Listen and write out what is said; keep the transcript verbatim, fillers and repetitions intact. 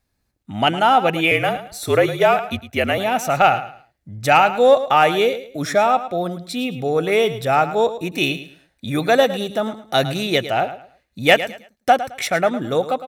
मन्नावर्येण सुरैया इत्यनया सह जागो आये उषा पोन्ची बोले जागो इति युगलगीतम् अगीयत, यत् तत्क्षणं लोकप्रियमभवत्।